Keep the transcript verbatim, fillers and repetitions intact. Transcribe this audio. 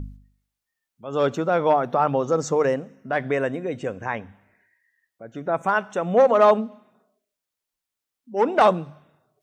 Và rồi chúng ta gọi toàn bộ dân số đến, đặc biệt là những người trưởng thành. Và chúng ta phát cho mỗi một ông bốn đồng